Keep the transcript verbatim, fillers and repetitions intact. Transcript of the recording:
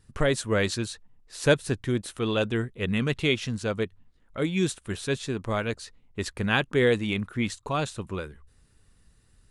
price rises, substitutes for leather and imitations of it are used for such of the products as cannot bear the increased cost of leather.